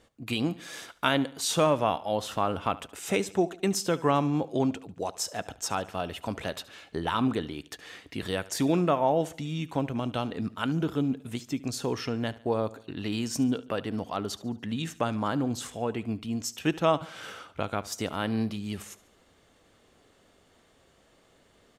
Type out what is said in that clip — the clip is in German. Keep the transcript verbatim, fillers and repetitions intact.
ging, ein Serverausfall hat Facebook, Instagram und WhatsApp zeitweilig komplett lahmgelegt. Die Reaktionen darauf, die konnte man dann im anderen wichtigen Social Network lesen, bei dem noch alles gut lief, beim meinungsfreudigen Dienst Twitter. Da gab es die einen, die